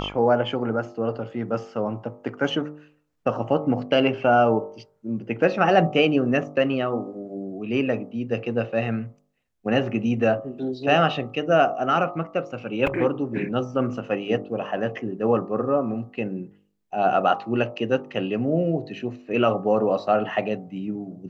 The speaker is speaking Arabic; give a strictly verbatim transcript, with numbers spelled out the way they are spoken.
مش هو ولا شغل بس ولا ترفيه بس، هو انت بتكتشف ثقافات مختلفة، وبتكتشف عالم تاني وناس تانية و- وليلة جديدة كده، فاهم؟ وناس جديدة. فاهم؟ بالظبط. عشان كده أنا أعرف مكتب سفريات برضو بينظم سفريات ورحلات لدول بره، ممكن آه، أبعتهولك كده تكلمه وتشوف إيه الأخبار وأسعار الحاجات دي.